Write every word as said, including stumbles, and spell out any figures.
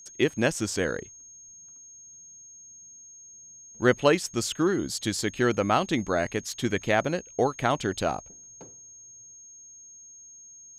if necessary. Replace the screws to secure the mounting brackets to the cabinet or countertop.